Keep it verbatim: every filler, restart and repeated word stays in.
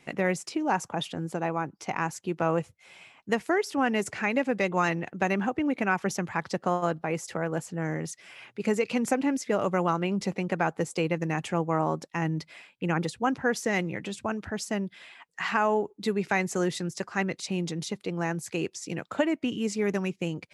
There's two last questions that I want to ask you both. The first one is kind of a big one, but I'm hoping we can offer some practical advice to our listeners, because it can sometimes feel overwhelming to think about the state of the natural world. And, you know, I'm just one person, you're just one person. How do we find solutions to climate change and shifting landscapes? You know, could it be easier than we think?